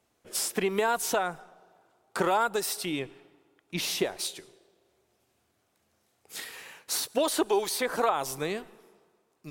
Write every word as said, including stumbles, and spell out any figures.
стремятся к радости и счастью. Способы у всех разные,